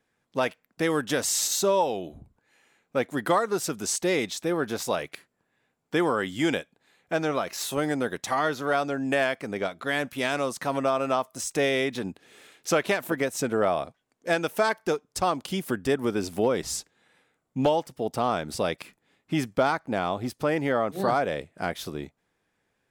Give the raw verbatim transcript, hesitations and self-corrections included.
Like, they were just so, like, regardless of the stage, they were just like, they were a unit. And they're like swinging their guitars around their neck, and they got grand pianos coming on and off the stage. And so I can't forget Cinderella. And the fact that Tom Kiefer did with his voice multiple times, like, he's back now. He's playing here on yeah. Friday, actually.